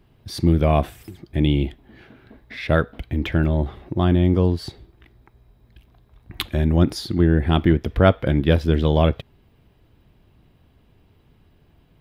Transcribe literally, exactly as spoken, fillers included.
smooth off any sharp internal line angles. And once we're happy with the prep, and yes, there's a lot of